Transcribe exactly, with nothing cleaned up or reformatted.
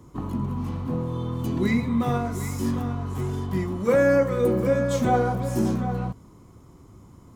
We must beware of the traps.